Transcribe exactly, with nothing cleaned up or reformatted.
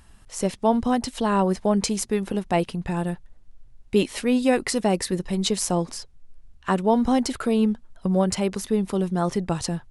Sift one pint of flour with one teaspoonful of baking powder. Beat three yolks of eggs with a pinch of salt. Add one pint of cream and one tablespoonful of melted butter.